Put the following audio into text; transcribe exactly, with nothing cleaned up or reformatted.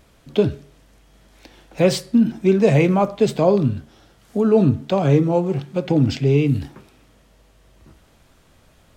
Hesten ville heim att til stallen, og lunta heimover med tomsleden.